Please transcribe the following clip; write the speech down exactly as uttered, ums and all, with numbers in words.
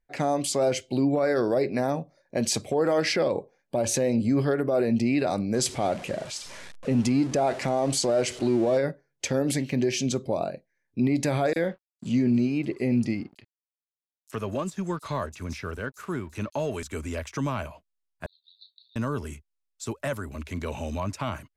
com slash Blue Wire right now and support our show by saying you heard about Indeed on this podcast. Indeed.com slash Blue Wire. Terms and conditions apply. Need to hire? You need Indeed. For the ones who work hard to ensure their crew can always go the extra mile and early so everyone can go home on time.